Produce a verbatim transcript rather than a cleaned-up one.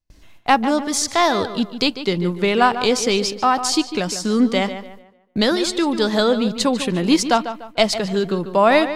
er blevet beskrevet i digte, noveller, essays og artikler siden da. Med i studiet havde vi to journalister, Asger Hedegaard Boye